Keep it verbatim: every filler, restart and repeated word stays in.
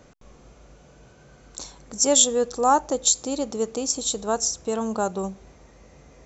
где живет латте четыре две тысячи двадцать первом году